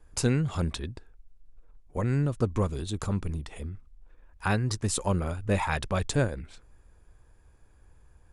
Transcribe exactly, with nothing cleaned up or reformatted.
Upton hunted. One of the brothers accompanied him, and this honour they had by turns.